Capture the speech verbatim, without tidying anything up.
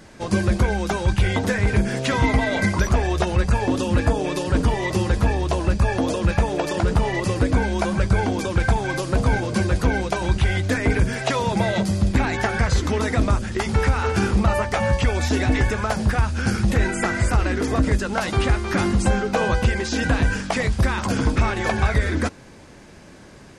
じゃない却下するのは君次第結果針を上げるか